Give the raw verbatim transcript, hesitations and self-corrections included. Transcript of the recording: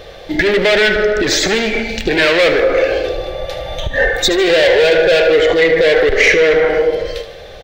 Peanut butter is sweet, and I love it. So we have red peppers, green peppers, shrimp,